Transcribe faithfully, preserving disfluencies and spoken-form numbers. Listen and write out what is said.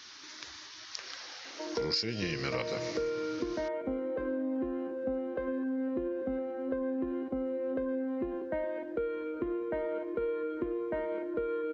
Крушение Эмирата.